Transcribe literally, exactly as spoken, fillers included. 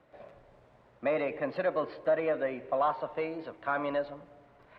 made a considerable study of the philosophies of communism,